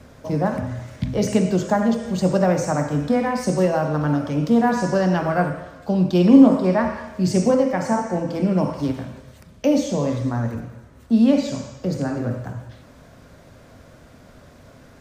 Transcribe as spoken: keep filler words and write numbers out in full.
ciudad es que en tus calles pues, se puede besar a quien quiera, se puede dar la mano a quien quiera, se puede enamorar con quien uno quiera y se puede casar con quien uno quiera. Eso es Madrid y eso es la libertad.